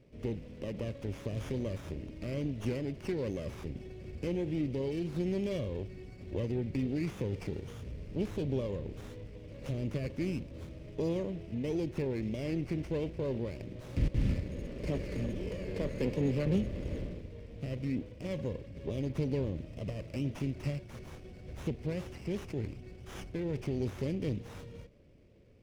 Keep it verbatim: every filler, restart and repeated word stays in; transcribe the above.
The, I got the salsa lesson and Janet Cura lesson. Interview those in the know, whether it be researchers, whistleblowers, contactees, or military mind control programs. Captain, Captain, can you hear me? Have you ever wanted to learn about ancient texts, suppressed history, spiritual ascendance,